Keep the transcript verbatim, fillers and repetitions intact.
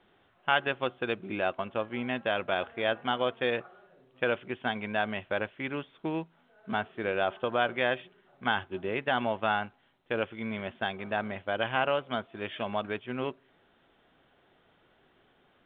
حد فاصله بی‌لغان تا وینه در برخی از مقاطع ترافیک سنگین در محور فیروزکوه، مسیر رفت و برگشت، محدوده دماوند، ترافیک نیمه سنگین در محور هراز، مسیر شمال به جنوب،